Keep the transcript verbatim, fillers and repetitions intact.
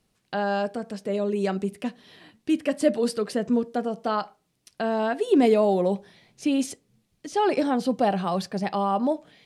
Öö, toivottavasti ei ole liian pitkä, pitkät sepustukset, mutta tota, öö, viime joulu, siis se oli ihan superhauska se aamu.